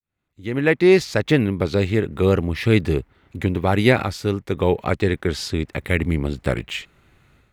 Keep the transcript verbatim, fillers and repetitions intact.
ییٚمہِ لٹہِ سچن بظٲہِر غٲر مُشٲہِدٕ گِیُنٛد واریاہ اصٕل تہٕ گوٚو اترِکس سۭتۍ اکیڈمی منٛز درج۔